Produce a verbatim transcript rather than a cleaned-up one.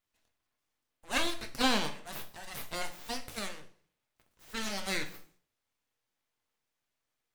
Where's the time? Let's do this.